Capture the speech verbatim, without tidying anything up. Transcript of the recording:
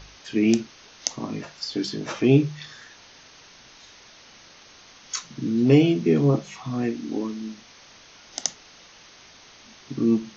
three five zero zero three. Maybe I want five one. Mm.